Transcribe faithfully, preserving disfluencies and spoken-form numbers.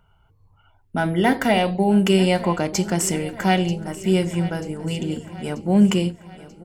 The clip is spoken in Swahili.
Mamlaka ya bunge yako katika serikali na pia vyumba viwili vya bunge